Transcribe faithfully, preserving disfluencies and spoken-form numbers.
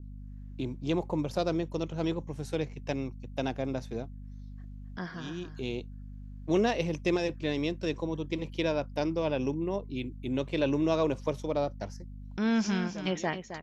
y, y hemos conversado también con otros amigos profesores que están, que están acá en la ciudad. Ajá. Y eh, una es el tema del planeamiento, de cómo tú tienes que ir adaptando al alumno y, y no que el alumno haga un esfuerzo para adaptarse. Uh-huh, exacto.